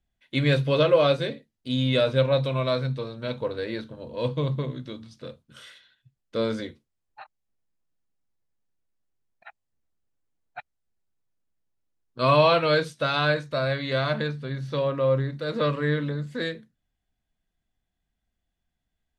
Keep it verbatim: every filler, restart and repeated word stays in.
Y mi esposa lo hace y hace rato no lo hace, entonces me acordé y es como, oh, ¿dónde está? Entonces sí. No, no está, está de viaje, estoy solo ahorita, es horrible, sí.